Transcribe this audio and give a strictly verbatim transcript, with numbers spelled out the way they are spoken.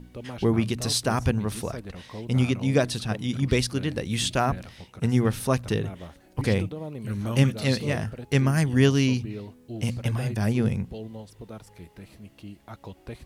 where we get to stop and reflect. And you get you got to time. You, you basically did that. You stopped and you reflected. Okay, am, am, yeah. Am I really? Am, am I valuing